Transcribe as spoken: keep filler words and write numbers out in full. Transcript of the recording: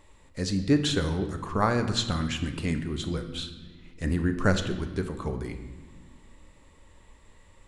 As he did so, a cry of astonishment came to his lips, and he repressed it with difficulty.